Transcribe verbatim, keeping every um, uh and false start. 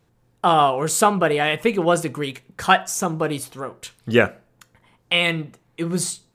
uh, or somebody, I think it was the Greek, cut somebody's throat. Yeah. And it was